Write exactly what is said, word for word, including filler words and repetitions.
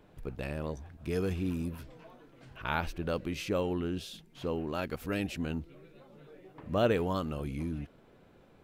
But Dan'll give a heave, hoisted up his shoulders, so like a Frenchman, but it wasn't no use.